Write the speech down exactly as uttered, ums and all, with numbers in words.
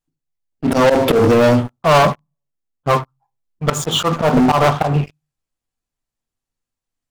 ده وتر ده. اه. طب بس الشرطة هتتعرف عليه.